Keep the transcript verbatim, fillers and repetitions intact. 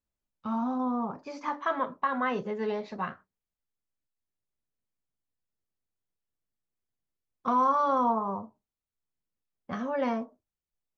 哦，就是他爸妈爸妈也在这边是吧？哦，然后嘞？